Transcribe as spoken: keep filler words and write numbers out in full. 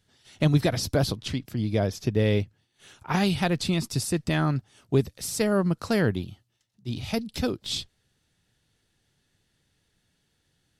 And we've got a special treat for you guys today. I had a chance to sit down with Sarah McClarity, the head coach